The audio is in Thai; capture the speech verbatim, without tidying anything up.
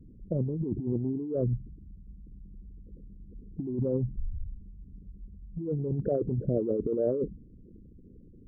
ตอนนี้อยู่ที่วันนี้หรือยังรู้ไหมเรื่องนั้นกลายเป็นข่าวใหญ่ไปแล้ว